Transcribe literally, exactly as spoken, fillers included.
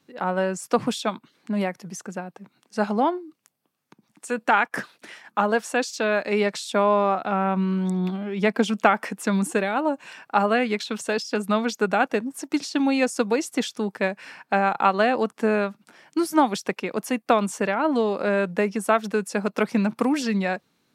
Але з того, що, ну як тобі сказати, загалом це так, але все ще, якщо, ем, я кажу так цьому серіалу, але якщо все ще знову ж додати, ну це більше мої особисті штуки, е, але от, е, ну знову ж таки, оцей тон серіалу, е, де є завжди цього трохи напруження,